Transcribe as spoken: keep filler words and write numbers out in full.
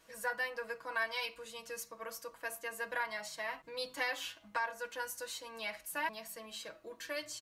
zadań do wykonania i później to jest po prostu kwestia zebrania się. Mi też bardzo często się nie chce, nie chce mi się uczyć,